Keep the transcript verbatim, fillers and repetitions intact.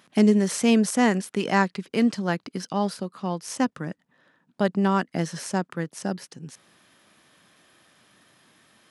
And in the same sense, the active intellect is also called separate, but not as a separate substance.